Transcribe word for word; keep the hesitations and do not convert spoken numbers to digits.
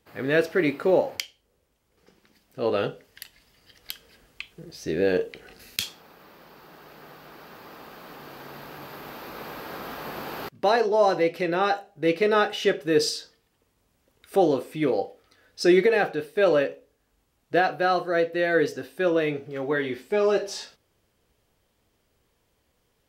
I mean, that's pretty cool. Hold on. Let's see that. By law, they cannot they cannot ship this full of fuel. So you're gonna have to fill it. That valve right there is the filling, you know, where you fill it.